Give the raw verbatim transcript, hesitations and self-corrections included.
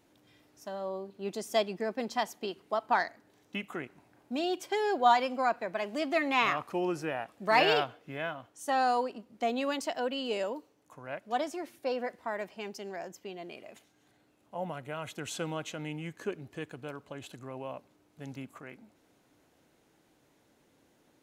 So you just said you grew up in Chesapeake. What part? Deep Creek. Me too. Well, I didn't grow up there, but I live there now. How cool is that? Right? Yeah, yeah. So then you went to O D U. Correct. What is your favorite part of Hampton Roads being a native? Oh my gosh, there's so much. I mean, you couldn't pick a better place to grow up than Deep Creek.